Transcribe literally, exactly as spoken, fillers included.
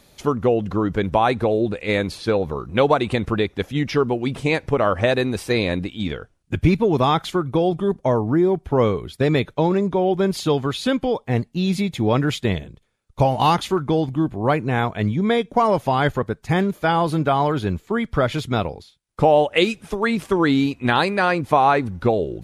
Oxford Gold Group and buy gold and silver. Nobody can predict the future, but we can't put our head in the sand either. The people with Oxford Gold Group are real pros. They make owning gold and silver simple and easy to understand. Call Oxford Gold Group right now, and you may qualify for up to ten thousand dollars in free precious metals. Call eight three three, nine nine five, GOLD.